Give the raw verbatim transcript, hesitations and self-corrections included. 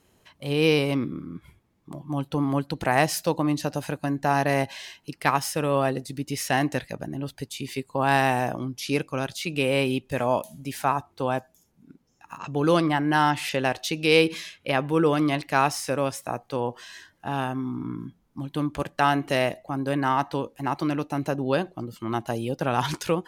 e molto, molto presto ho cominciato a frequentare il Cassero L G B T Center, che beh, nello specifico è un circolo arcigay, però di fatto è a Bologna nasce l'Arcigay e a Bologna il Cassero è stato um, molto importante quando è nato, è nato nell'ottantadue, quando sono nata io tra l'altro,